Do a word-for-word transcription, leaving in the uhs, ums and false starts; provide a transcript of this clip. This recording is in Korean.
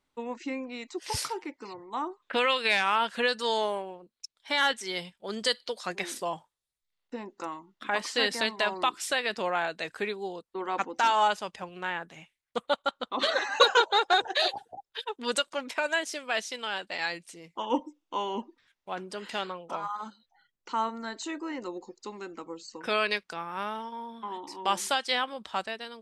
너무 비행기 촉박하게 끊었나? 그러게. 아, 그래도 해야지. 언제 또 응. 가겠어. 그러니까 갈 수 빡세게 있을 땐 한번 빡세게 돌아야 돼. 그리고 놀아보자. 갔다 와서 병나야 돼. 무조건 편한 신발 신어야 돼, 알지? 어, 어. 완전 편한 거. 아, 다음날 출근이 너무 걱정된다 벌써. 그러니까, 어, 아, 어. 마사지 한번 받아야 되는